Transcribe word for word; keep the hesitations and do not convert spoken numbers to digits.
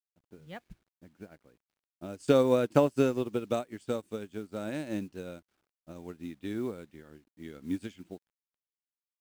Yep. Exactly. Uh, so uh, tell us a little bit about yourself, uh, Josiah, and uh, uh, what do you do? Uh, do you, are you a musician full